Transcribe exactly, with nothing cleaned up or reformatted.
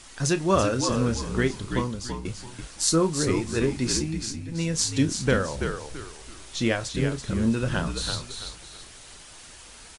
As it was, and with great diplomacy, so great that it deceived even the astute Beryl, she asked him to come into the house.